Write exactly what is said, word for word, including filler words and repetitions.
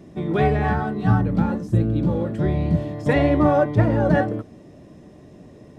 Way down yonder by the sycamore tree. Same old tale that the